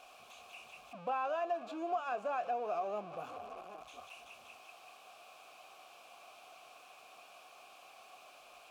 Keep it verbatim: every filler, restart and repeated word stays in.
ba ranar juma'a za a ɗaura auren ba.